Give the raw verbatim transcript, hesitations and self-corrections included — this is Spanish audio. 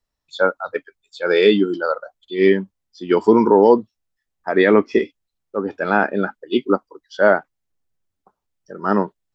a dependencia de ellos, y la verdad es que si yo fuera un robot, haría lo que, lo que está en, la, en las películas, porque, o sea, hermano,